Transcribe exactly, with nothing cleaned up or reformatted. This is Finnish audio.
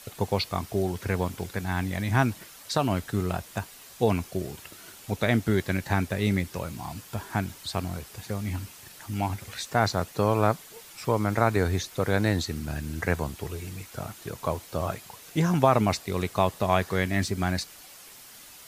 jotka koskaan kuullut revontulten ääniä, niin hän sanoi kyllä, että on kuultu. Mutta en pyytänyt häntä imitoimaan, mutta hän sanoi, että se on ihan, ihan mahdollista. Tämä saattoi olla Suomen radiohistorian ensimmäinen revontuli-imitaatio kautta aikojen. Ihan varmasti oli kautta aikojen ensimmäinen.